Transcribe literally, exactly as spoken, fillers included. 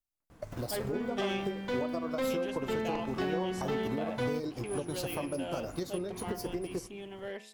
La segunda parte guarda relación con los hechos ocurridos al interior del propio Cefán Ventana, que es un hecho que se tiene que